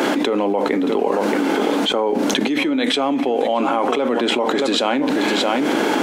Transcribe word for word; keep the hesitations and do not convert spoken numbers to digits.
turn or lock in the door. So to give you an example on how clever this lock is designed,